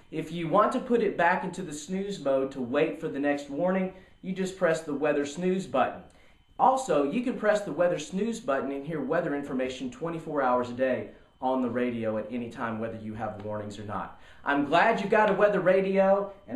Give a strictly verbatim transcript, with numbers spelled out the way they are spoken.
If you want to put it back into the snooze mode to wait for the next warning, you just press the weather snooze button. Also, you can press the weather snooze button and hear weather information twenty-four hours a day on the radio at any time, whether you have warnings or not. I'm glad you got a weather radio. And